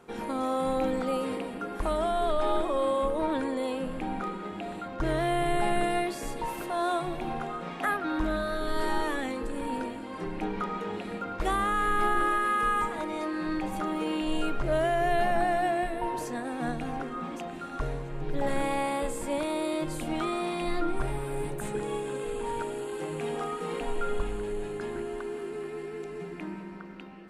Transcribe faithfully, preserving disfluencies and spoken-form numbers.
Holy, holy, merciful, almighty, God in three persons, blessed Trinity.